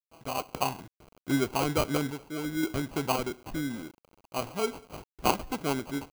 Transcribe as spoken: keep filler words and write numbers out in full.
dot com. We will find out numbers for you and provide it to you. Our host, past performances,